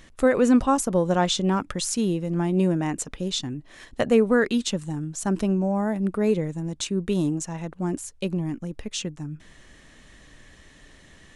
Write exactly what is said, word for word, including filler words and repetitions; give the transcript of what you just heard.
for it was impossible that I should not perceive in my new emancipation that they were each of them something more and greater than the two beings I had once ignorantly pictured them.